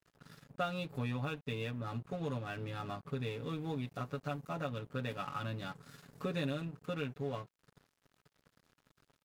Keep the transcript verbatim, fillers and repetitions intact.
땅이 고요할 때에 남풍으로 말미암아 그대의 의복이 따뜻한 까닭을 그대가 아느냐. 그대는 그를 도와